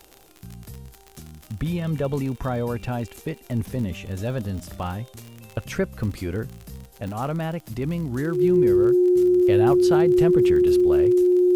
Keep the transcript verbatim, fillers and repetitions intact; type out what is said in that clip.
B M W prioritized fit and finish as evidenced by a trip computer, an automatic dimming rear view mirror, an outside temperature display,